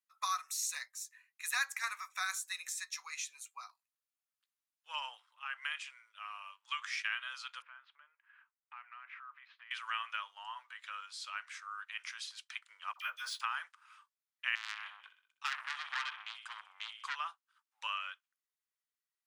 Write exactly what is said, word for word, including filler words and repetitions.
the bottom six, because that's kind of a fascinating situation as well. Well, I mentioned uh, Luke Shen as a defenseman. I'm not sure if he stays around that long because I'm sure interest is picking up at this time. And I really wanted Nico Mikkola, but